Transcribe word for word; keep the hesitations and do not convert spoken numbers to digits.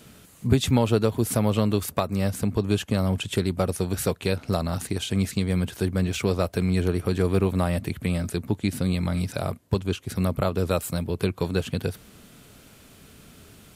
Być może dochód samorządów spadnie, są podwyżki na nauczycieli bardzo wysokie dla nas. Jeszcze nic nie wiemy, czy coś będzie szło za tym, jeżeli chodzi o wyrównanie tych pieniędzy. Póki co nie ma nic, a podwyżki są naprawdę zacne, bo tylko w desznie to jest